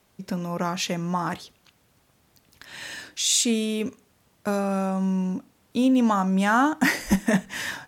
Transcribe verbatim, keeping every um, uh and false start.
în orașe mari. Și um, inima mea